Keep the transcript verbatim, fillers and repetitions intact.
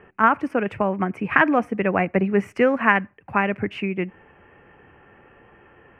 after sort of twelve months, he had lost a bit of weight, but he was still had quite a protruded